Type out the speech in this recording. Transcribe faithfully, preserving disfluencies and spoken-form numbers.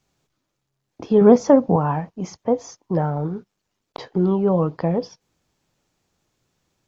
The reservoir is best known to New Yorkers.